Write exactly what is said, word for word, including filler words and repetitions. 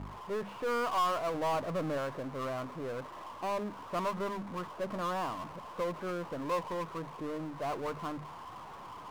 There sure are a lot of Americans around here, and some of them were sticking around. Soldiers and locals were doing that wartime